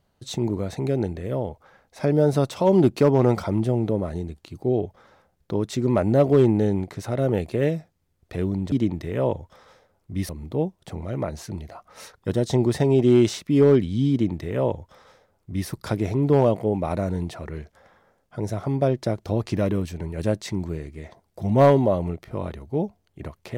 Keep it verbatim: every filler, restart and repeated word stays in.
친구가 생겼는데요. 살면서 처음 느껴보는 감정도 많이 느끼고 또 지금 만나고 있는 그 사람에게 배운 일인데요. 미소도 정말 많습니다. 여자친구 생일이 십이월 이일인데요. 미숙하게 행동하고 말하는 저를 항상 한 발짝 더 기다려주는 여자친구에게 고마운 마음을 표하려고 이렇게